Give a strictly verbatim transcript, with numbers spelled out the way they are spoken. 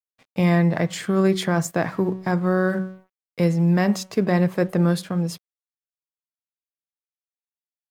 And I truly trust that whoever is meant to benefit the most from this